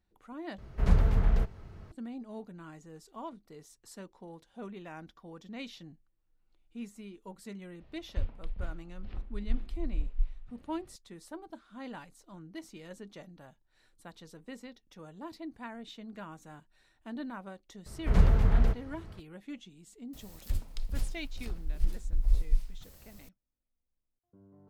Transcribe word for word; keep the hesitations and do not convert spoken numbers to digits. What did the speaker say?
Prior the main organisers of this so-called Holy Land Coordination. He's the Auxiliary Bishop of Birmingham, William Kenny, who points to some of the highlights on this year's agenda, such as a visit to a Latin parish in Gaza and another to Syrian and Iraqi refugees in Jordan. But stay tuned and listen to Bishop Kenny.